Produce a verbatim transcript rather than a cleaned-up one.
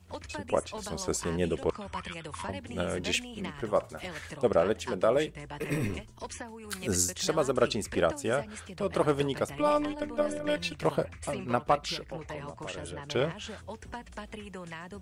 się płaci, to są sesje nie do gdzieś prywatne. Dobra, lecimy dalej. Z, trzeba zebrać inspirację. To trochę wynika z planu i tak dalej, ale jak się trochę napatrzy oko na parę rzeczy.